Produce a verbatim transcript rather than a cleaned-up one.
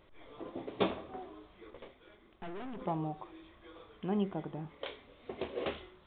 а я не помог но никогда